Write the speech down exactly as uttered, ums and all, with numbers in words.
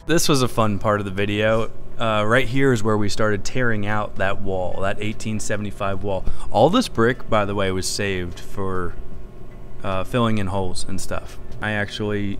This was a fun part of the video. Uh, right here is where we started tearing out that wall, that eighteen seventy-five wall. All this brick, by the way, was saved for uh, filling in holes and stuff. I actually